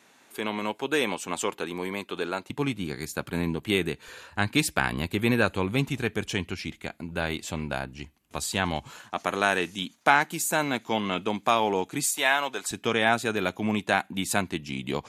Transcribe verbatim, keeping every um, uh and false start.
Fenomeno Podemos, una sorta di movimento dell'antipolitica che sta prendendo piede anche in Spagna, che viene dato al ventitré per cento circa dai sondaggi. Passiamo a parlare di Pakistan con Don Paolo Cristiano del settore Asia della comunità di Sant'Egidio.